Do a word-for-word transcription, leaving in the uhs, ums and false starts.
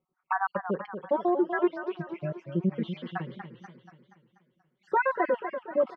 all those things in the